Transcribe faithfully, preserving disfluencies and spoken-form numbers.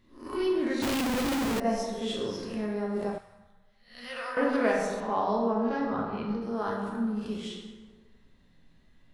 The Queen had retained only the best officials to carry on the government, and had ordered the rest to fall one by one into the line of communication.